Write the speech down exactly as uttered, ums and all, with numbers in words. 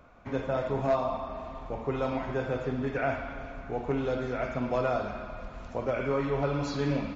محدثاتها وكل محدثة بدعة وكل بدعة ضلالة. وبعد، أيها المسلمون،